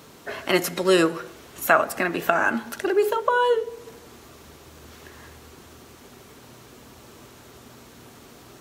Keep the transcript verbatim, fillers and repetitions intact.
And it's blue, so it's gonna be fun. It's gonna be so fun.